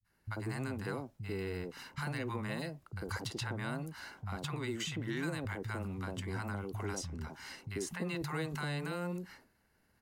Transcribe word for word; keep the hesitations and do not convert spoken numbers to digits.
하긴 했는데요. 예, 한 앨범에 같이 참여한 천구백육십일 년에 발표한 음반 중에 하나를 골랐습니다. 예, 스탠리 토렌타인은